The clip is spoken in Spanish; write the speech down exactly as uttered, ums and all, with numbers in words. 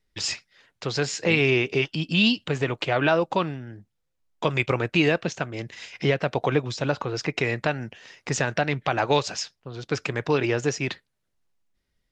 Sí. Entonces, eh, eh, y, y, pues de lo que he hablado con, con mi prometida, pues también ella tampoco le gustan las cosas que queden tan, que sean tan empalagosas. Entonces, pues, ¿qué me podrías decir?